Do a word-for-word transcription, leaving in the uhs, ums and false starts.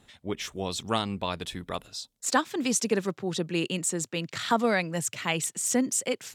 which was run by the two brothers. Stuff investigative reporter Blair Entz's been covering this case since it